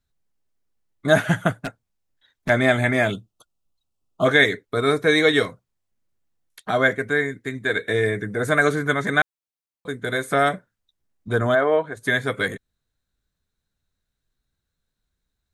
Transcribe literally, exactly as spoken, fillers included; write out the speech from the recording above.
Genial, genial. Ok, pues entonces te digo yo. A ver, ¿qué te, te, inter- eh, ¿te interesa negocios internacionales? ¿Te interesa, de nuevo, gestión estratégica?